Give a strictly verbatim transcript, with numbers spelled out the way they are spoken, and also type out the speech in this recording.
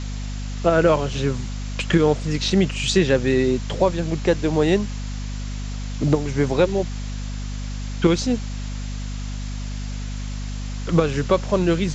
Bah alors, j'ai... parce que en physique-chimie, tu sais, j'avais trois virgule quatre de moyenne. Donc je vais vraiment... Toi aussi? Bah je vais pas prendre le risque